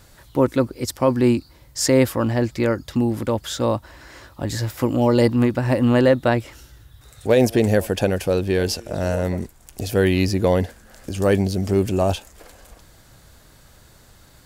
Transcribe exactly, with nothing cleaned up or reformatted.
But look, it's probably safer and healthier to move it up, so I'll just have to put more lead in my, ba in my lead bag. Wayne's been here for ten or twelve years. Um, he's very easygoing. His riding's improved a lot.